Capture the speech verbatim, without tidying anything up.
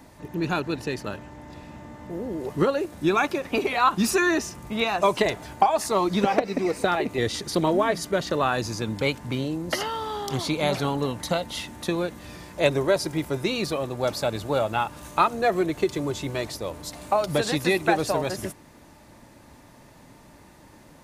Let me, how, what it tastes like? Ooh. Really? You like it? Yeah. You serious? Yes. Okay. Also, you know, I had to do a side dish. So my wife specializes in baked beans, and she adds her own little touch to it. And the recipe for these are on the website as well. Now, I'm never in the kitchen when she makes those. Oh, but so she did give us the recipe.